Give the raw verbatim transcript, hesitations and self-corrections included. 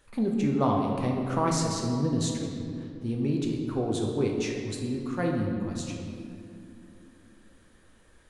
second of July came a crisis in the ministry, the immediate cause of which was the Ukrainian question.